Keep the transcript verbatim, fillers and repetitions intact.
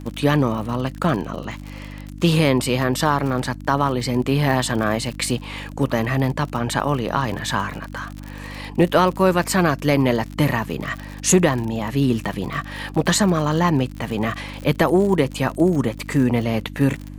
loput janoavalle kannalle. Tihensi hän saarnansa tavallisen tiheäsanaiseksi, kuten hänen tapansa oli aina saarnata. Nyt alkoivat sanat lennellä terävinä, sydämiä viiltävinä, mutta samalla lämmittävinä, että uudet ja uudet kyyneleet pyrkivät